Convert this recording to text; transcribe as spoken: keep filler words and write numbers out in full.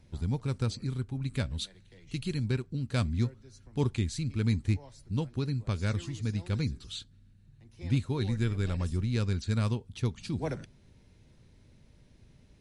Los demócratas y republicanos que quieren ver un cambio porque simplemente no pueden pagar sus medicamentos, dijo el líder de la mayoría del Senado, Chuck Schumer.